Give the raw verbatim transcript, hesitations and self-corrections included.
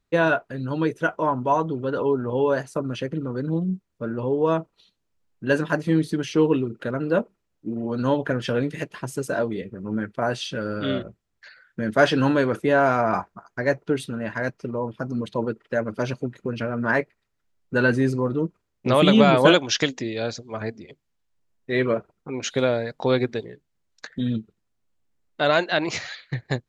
هي ان هم يترقوا عن بعض، وبداوا اللي هو يحصل مشاكل ما بينهم، فاللي هو لازم حد فيهم يسيب الشغل والكلام ده. وان هم كانوا شغالين في حته حساسه قوي، يعني انه ما ينفعش امم. ما ينفعش ان هم يبقى فيها حاجات بيرسونال، يعني حاجات اللي هو حد مرتبط بتاع، ما ينفعش اخوك يكون شغال معاك. ده لذيذ برضو. انا اقول لك وفي بقى، اقول لك مسا... مشكلتي يا اسف مع هدي. ايه بقى؟ المشكله قويه جدا يعني. مم. انا عن... يعني